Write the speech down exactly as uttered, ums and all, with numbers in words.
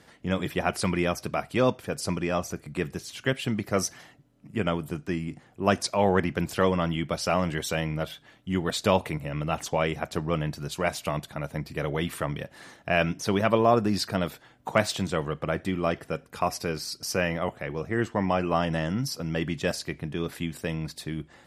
you know, if you had somebody else to back you up, if you had somebody else that could give this description, because, you know, the, the light's already been thrown on you by Salinger saying that you were stalking him, and that's why he had to run into this restaurant kind of thing to get away from you. Um, so we have a lot of these kind of questions over it, but I do like that Costa is saying, okay, well, here's where my line ends, and maybe Jessica can do a few things to